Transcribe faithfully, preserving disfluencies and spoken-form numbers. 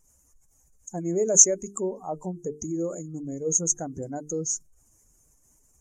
A nivel asiático ha competido en numerosos campeonatos